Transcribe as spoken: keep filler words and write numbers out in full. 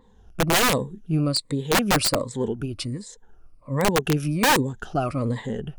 But now you must behave yourselves, little beeches, or I will give you a clout on the head."